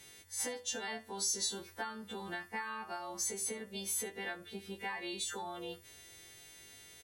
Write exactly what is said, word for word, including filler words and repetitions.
Se cioè fosse soltanto una cava o se servisse per amplificare i suoni.